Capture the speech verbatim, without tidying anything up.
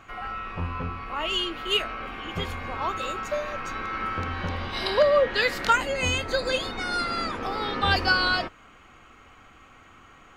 Why are you here? You just crawled into it? Oh, there's Fire Angelina! Oh my god!